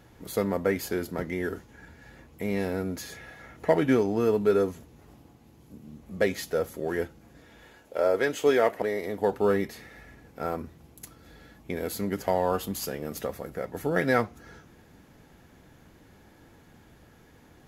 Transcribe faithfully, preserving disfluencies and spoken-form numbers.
some of my bases, my gear, and probably do a little bit of bass stuff for you. Uh, eventually, I'll probably incorporate, um, you know, some guitar, some singing, stuff like that. But for right now,